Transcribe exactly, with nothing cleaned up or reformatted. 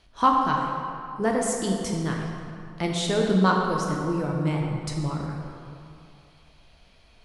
Hawkeye, let us eat tonight, and show the Makos that we are men tomorrow.